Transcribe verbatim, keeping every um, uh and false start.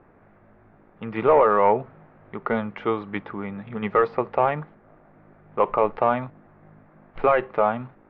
In the lower row, you can choose between universal time, local time, flight time,